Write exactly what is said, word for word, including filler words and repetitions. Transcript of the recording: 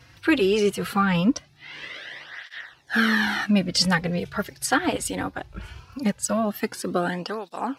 pretty easy to find. Maybe it's just not going to be a perfect size, you know, but it's all fixable and doable.